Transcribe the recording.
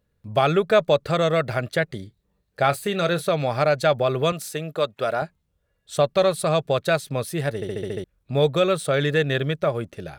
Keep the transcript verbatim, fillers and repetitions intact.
ବାଲୁକା ପଥରର ଢାଞ୍ଚାଟି କାଶୀ ନରେଶ ମହାରାଜା ବଲୱନ୍ତ ସିଂଙ୍କ ଦ୍ୱାରା ସତର ଶହ ପଚାଶ ମସିହାରେ ମୋଗଲ ଶୈଳୀରେ ନିର୍ମିତ ହୋଇଥିଲା ।